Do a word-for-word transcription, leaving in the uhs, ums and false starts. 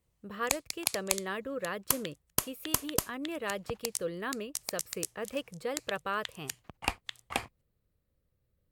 भारत के तमिलनाडु राज्य में किसी भी अन्य राज्य की तुलना में सबसे अधिक जलप्रपात हैं।